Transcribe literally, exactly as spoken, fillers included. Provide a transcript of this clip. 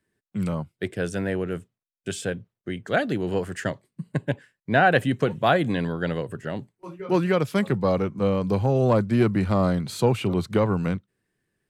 No. Because then they would have just said, we gladly will vote for Trump. Not if you put Biden and we're going to vote for Trump. Well, you got to think about it. Uh, the whole idea behind socialist government